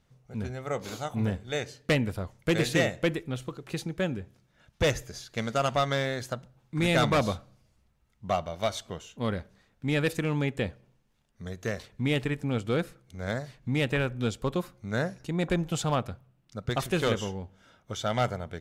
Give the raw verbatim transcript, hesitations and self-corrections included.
Με ναι. την Ευρώπη δεν θα έχουμε. Ναι. Λες. Πέντε θα έχουμε. Πέντε, πέντε. πέντε. Να σου πω ποιες είναι οι πέντε. Πέστες. Και μετά να πάμε στα. Μία είναι ο Μπάμπα. Μπάμπα, βασικός. Ωραία. Μία δεύτερη είναι ο Μεϊτέ. Μεϊτέ. Μία τρίτη είναι ο Σντοεφ. Ναι. Μία τέταρτη είναι ο Δεσπότοφ. Ναι. Και μία πέμπτη είναι ο Σαμάτα. Αυτές βλέπω εγώ. Ο Σαμάτα να παίξει.